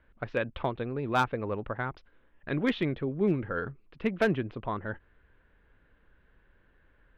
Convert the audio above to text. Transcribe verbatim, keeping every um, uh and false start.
I said tauntingly, laughing a little perhaps, and wishing to wound her, to take vengeance upon her.